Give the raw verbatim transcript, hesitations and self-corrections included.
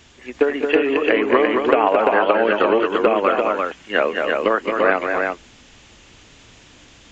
thirty-two, a Rhodes dollar. There's always a Rhodes dollar, you know, lurking around around.